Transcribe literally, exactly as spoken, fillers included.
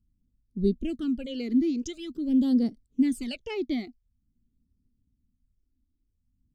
விப்ரோ கம்பெனில இருந்து இன்டர்வியூக்கு வந்தாங்க. நான் செலக்ட் ஆயிட்டேன்.